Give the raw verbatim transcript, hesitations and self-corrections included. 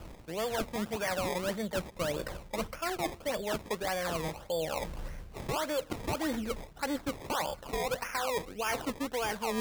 we're working together and isn't this great? But if Congress can't work together on this issue, what is, what is, what is the fault? How, why should people at home